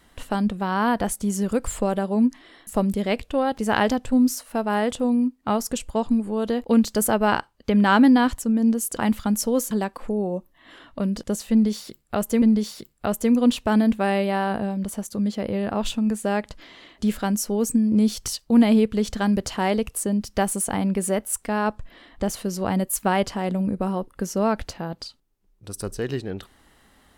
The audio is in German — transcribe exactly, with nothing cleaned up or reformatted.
fand, war, dass diese Rückforderung vom Direktor dieser Altertumsverwaltung ausgesprochen wurde und das aber dem Namen nach zumindest ein Franzose Lacot. Und das finde ich aus dem, finde ich aus dem Grund spannend, weil ja, das hast du, Michael, auch schon gesagt, die Franzosen nicht unerheblich daran beteiligt sind, dass es ein Gesetz gab, das für so eine Zweiteilung überhaupt gesorgt hat. Das ist tatsächlich ein